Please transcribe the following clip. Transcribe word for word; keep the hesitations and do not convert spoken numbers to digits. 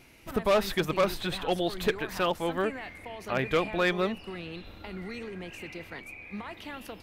The bus, because the bus just almost tipped itself over. I don't blame them. Green and really makes a difference. My council